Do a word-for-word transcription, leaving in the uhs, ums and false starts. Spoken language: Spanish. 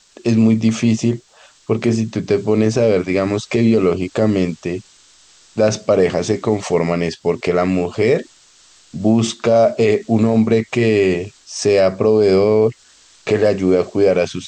es muy difícil porque si tú te pones a ver, digamos que biológicamente las parejas se conforman es porque la mujer busca eh, un hombre que sea proveedor, que le ayude a cuidar a sus